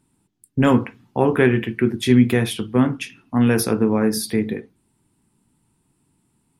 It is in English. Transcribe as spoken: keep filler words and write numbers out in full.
Note: All credited to the Jimmy Castor Bunch unless otherwise stated.